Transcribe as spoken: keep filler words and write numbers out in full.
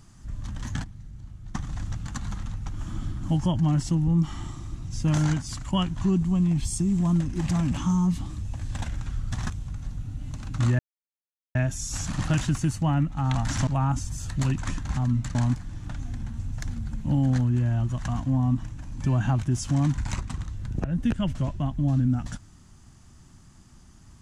or got most of them. So it's quite good when you see one that you don't have. Yeah. Yes, I purchased this one uh, last week. Um, one. Oh yeah, I got that one. Do I have this one? I don't think I've got that one in that